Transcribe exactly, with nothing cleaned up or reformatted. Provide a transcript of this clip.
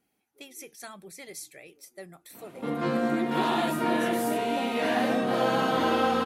These examples illustrate, though not fully,